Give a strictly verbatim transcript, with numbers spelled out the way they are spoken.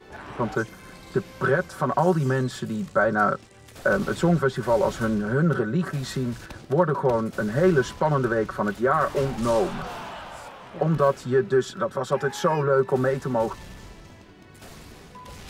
Want de, de pret van al die mensen die bijna um, het Songfestival als hun, hun religie zien, worden gewoon een hele spannende week van het jaar ontnomen. Ja. Omdat je dus, dat was altijd zo leuk om mee te mogen.